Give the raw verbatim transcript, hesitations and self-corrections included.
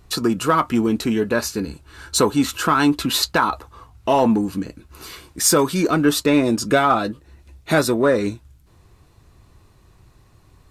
actually drop you into your destiny. So he's trying to stop all movement. So he understands God has a way